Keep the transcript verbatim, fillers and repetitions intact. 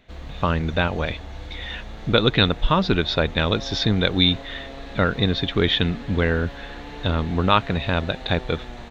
find that way. But looking on the positive side now, let's assume that we are in a situation where um, we're not going to have that type of